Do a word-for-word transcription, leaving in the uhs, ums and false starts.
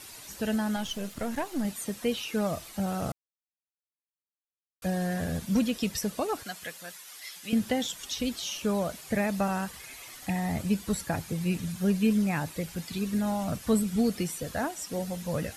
сторона нашої програми – це те, що е, е, будь-який психолог, наприклад, він теж вчить, що треба е, відпускати, вивільняти, потрібно позбутися, да, свого болю.